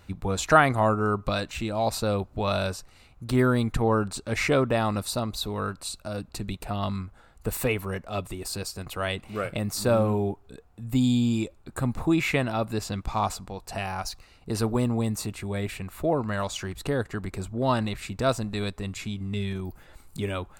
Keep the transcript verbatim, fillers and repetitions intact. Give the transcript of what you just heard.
was trying harder, but she also was gearing towards a showdown of some sorts uh, to become the favorite of the assistants, right? Right. And so mm-hmm. the completion of this impossible task is a win-win situation for Meryl Streep's character because, one, if she doesn't do it, then she knew, you know,